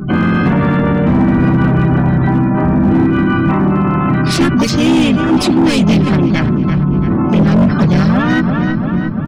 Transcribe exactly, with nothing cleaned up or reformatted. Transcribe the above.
شب بخیر، کوچولوی دلبندم. به نام خدا.